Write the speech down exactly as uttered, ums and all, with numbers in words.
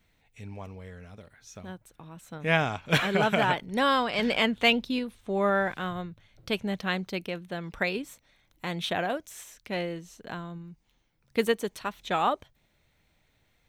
in one way or another. So that's awesome. Yeah. I love that. No, and, and thank you for um, taking the time to give them praise and shout outs, because um, because it's a tough job.